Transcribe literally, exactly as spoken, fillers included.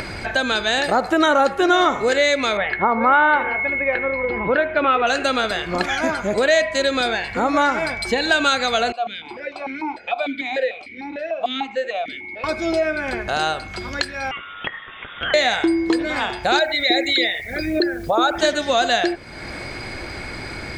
ரத்தமவன் ரத்னா ரத்னம் ஒரே மவன் ஆமா ரத்னத்துக்கு இருநூறு கொடுக்கணும் உருக்கமா வளர்ந்த மவன் ஒரே திருமவன் ஆமா செல்லமாக வளர்ந்த மவன் அவன் பேரு வாசுதேவன் வாசுதேவன் ஆமா காதி வேதிய பார்த்தது போல